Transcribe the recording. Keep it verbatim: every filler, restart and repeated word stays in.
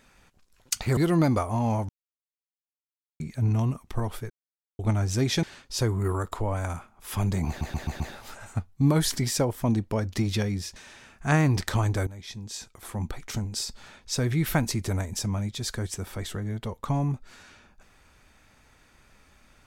Here, you remember, our a non-profit organisation, so we require funding, mostly self-funded by D Js and kind donations from patrons. So if you fancy donating some money, just go to the face radio dot com.